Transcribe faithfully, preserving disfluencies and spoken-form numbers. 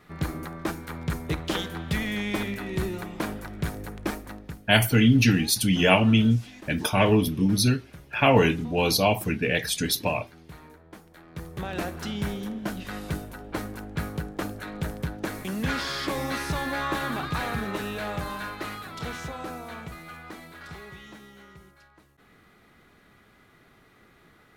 After injuries to Yao Ming and Carlos Boozer, Howard was offered the extra spot.